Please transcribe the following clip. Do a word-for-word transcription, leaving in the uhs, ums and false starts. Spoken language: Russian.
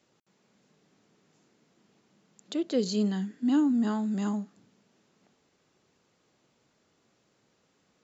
тетя зина мяу мяу мяу